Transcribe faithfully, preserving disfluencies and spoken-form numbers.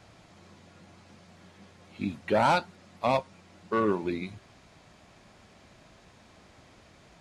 He got up early